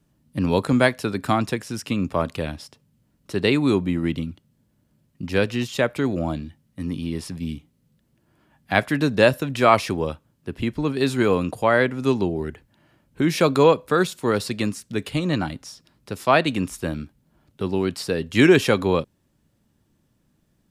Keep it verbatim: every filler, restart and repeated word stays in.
and welcome back to the Context is King podcast. Today we will be reading Judges chapter one in the E S V. After the death of Joshua, the people of Israel inquired of the Lord, "Who shall go up first for us against the Canaanites, to fight against them?" The Lord said, "Judah shall go up."